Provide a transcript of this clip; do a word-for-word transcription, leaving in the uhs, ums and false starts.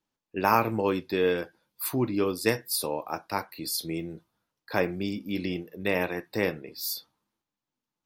Larmoj de furiozeco atakis min, kaj mi ilin ne retenis.